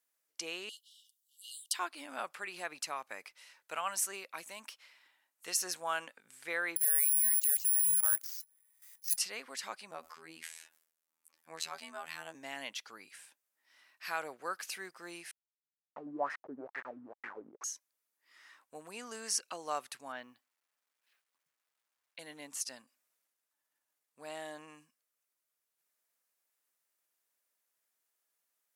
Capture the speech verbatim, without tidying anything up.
Today, talking about a pretty heavy topic, but honestly, I think this is one very, very near and dear to many hearts. So today we're talking about grief, and we're talking about how to manage grief, how to work through grief. When we lose a loved one in an instant, when